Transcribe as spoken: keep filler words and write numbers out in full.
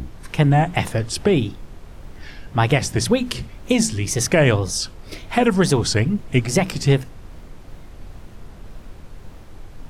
can their efforts be? My guest this week is Lisa Scales, Head of Resourcing, Executive